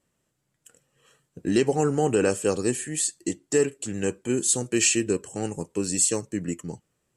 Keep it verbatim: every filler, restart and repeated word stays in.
L'ébranlement de l'affaire Dreyfus est tel qu'il ne peut s'empêcher de prendre position publiquement.